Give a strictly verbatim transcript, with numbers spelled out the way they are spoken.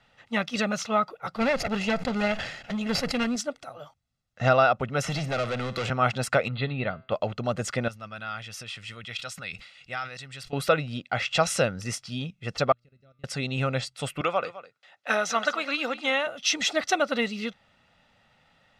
nějaký řemeslo a, a konec a budeš dělat tohle a nikdo se tě na nic neptal, jo. Hele, a pojďme si říct na rovinu, to, že máš dneska inženýra, to automaticky neznamená, že jsi v životě šťastný. Já věřím, že spousta lidí až časem zjistí, že třeba chtěli dělat něco jiného, než co studovali. E, znám takových lidí hodně, čímž nechceme tady říct, že